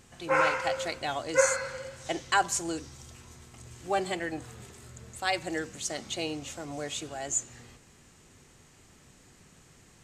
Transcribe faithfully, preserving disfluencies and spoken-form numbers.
My touch right now is an absolute one hundred, five hundred percent change from where she was.